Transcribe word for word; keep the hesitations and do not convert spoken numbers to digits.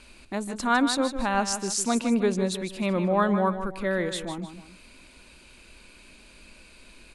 As the time so passed, this slinking business became a more and more precarious one.